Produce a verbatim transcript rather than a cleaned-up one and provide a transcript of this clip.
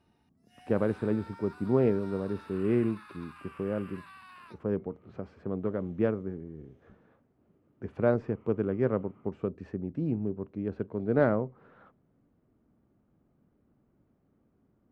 que aparece el año cincuenta y nueve, donde aparece él, que, que fue alguien que fue deport, o sea, se mandó a cambiar de, de Francia después de la guerra por, por su antisemitismo y porque iba a ser condenado.